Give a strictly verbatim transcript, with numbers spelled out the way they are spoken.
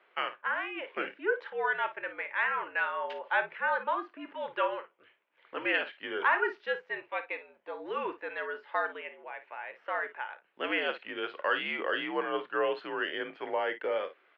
I, if you tore enough into me, I don't know. I'm kind of, most people don't. Let me ask you this. I was just in fucking Duluth and there was hardly any Wi-Fi. Sorry, Pat. Let me ask you this. Are you are you one of those girls who are into like uh